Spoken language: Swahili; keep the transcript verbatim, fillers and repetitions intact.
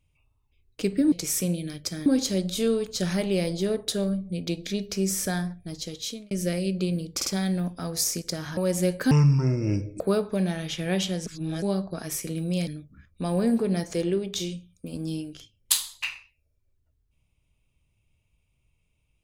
Kipimo tisini na tano. Kipimo cha juu cha hali ya joto ni digrii tisa na cha chini zaidi ni tano au sita. Uwezekano kuwepo na rasharasha za mvua kwa asilimia tano. Mawingu na theluji ni nyingi.